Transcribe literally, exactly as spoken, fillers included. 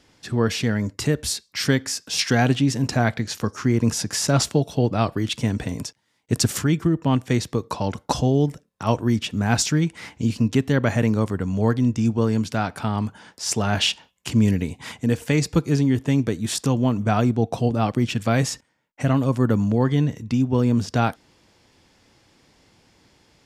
who are sharing tips, tricks, strategies, and tactics for creating successful cold outreach campaigns. It's a free group on Facebook called Cold Outreach Mastery, and you can get there by heading over to morgandwilliams.com slash community. And if Facebook isn't your thing, but you still want valuable cold outreach advice, head on over to morgandwilliams dot com.